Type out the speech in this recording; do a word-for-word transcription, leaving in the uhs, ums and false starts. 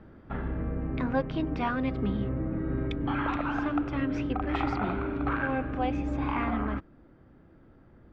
and looking down at me. Sometimes he pushes me or places a hand on my